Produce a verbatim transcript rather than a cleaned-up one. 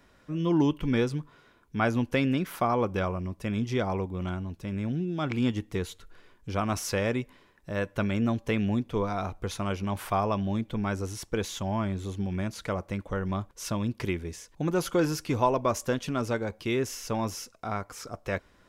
no luto mesmo, mas não tem nem fala dela, não tem nem diálogo, né? Não tem nenhuma linha de texto. Já na série é, também não tem muito, a personagem não fala muito, mas as expressões, os momentos que ela tem com a irmã são incríveis. Uma das coisas que rola bastante nas agá quês são as, as até